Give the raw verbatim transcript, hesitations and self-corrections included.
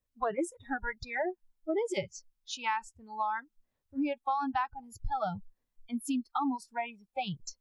"What is it, Herbert, dear? What is it?" she asked in alarm, for he had fallen back on his pillow, and seemed almost ready to faint.